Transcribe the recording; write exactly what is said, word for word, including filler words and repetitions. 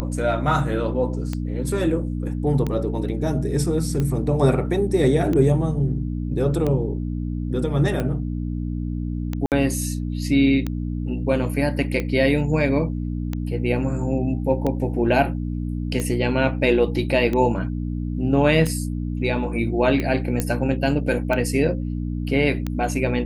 conceda más de dos botes en el suelo, pues punto para tu contrincante. Eso es el frontón, o de repente allá lo llaman de otro, de otra manera, ¿no? Pues sí, bueno, fíjate que aquí hay un juego que digamos es un poco popular que se llama pelotica de goma. No es, digamos, igual al que me estás comentando, pero es parecido, que básicamente